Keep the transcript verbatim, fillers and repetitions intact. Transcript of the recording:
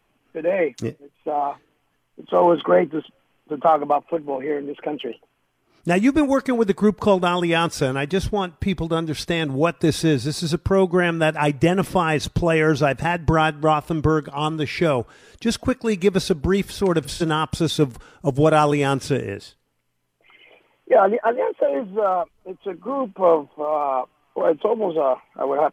today. Yeah. It's uh, it's always great to to talk about football here in this country. Now, you've been working with a group called Alianza, and I just want people to understand what this is. This is a program that identifies players. I've had Brad Rothenberg on the show. Just quickly give us a brief sort of synopsis of, of what Alianza is. Yeah, Alianza is uh, it's a group of, uh, well, it's almost a, I would have